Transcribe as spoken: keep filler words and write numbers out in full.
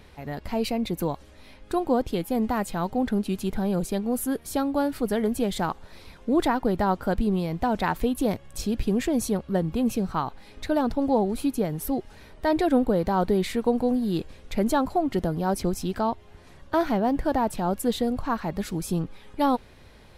的开山之作。中国铁建大桥工程局集团有限公司相关负责人介绍，无闸轨道可避免道闸飞溅，其平顺性、稳定性好，车辆通过无需减速，但这种轨道对施工工艺、沉降控制等要求极高。安海湾特大桥自身跨海的属性，让